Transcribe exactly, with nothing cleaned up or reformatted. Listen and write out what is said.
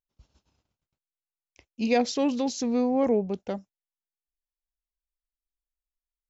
я создал своего робота